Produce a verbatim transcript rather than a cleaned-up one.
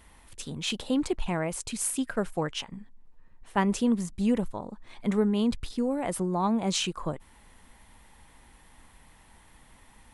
She came to Paris to seek her fortune. Fantine was beautiful and remained pure as long as she could.